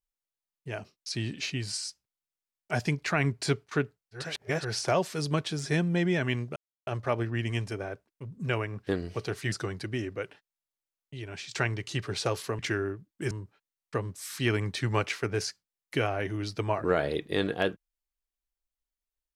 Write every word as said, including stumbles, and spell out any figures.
Yeah. See, she's, I think, trying to protect herself as much as him, maybe. I mean, I'm probably reading into that, knowing mm. what their feud's going to be. But, you know, she's trying to keep herself from from feeling too much for this guy who's the mark. Right. And I,